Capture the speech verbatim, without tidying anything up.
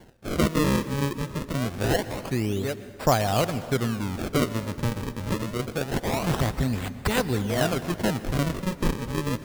To yep. try out and fit them. That thing is deadly, man.